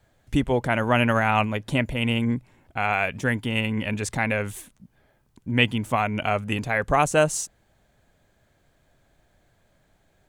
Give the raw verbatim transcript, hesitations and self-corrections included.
people kind of running around, like campaigning, uh, drinking, and just kind of making fun of the entire process.